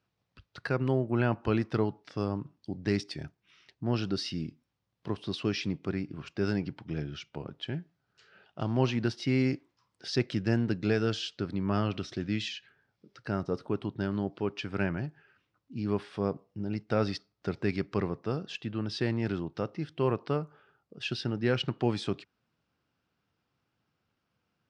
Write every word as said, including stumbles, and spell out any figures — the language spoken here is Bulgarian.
така много голяма палитра от, а, от действия. Може да си просто да сложиш ни пари и въобще да не ги поглеждаш повече, а може и да си всеки ден да гледаш, да внимаваш, да следиш, така нататък, което отнема много повече време. И в а, нали, тази стратегия първата ще ти донесе едни резултати, и втората ще се надяваш на по-високи.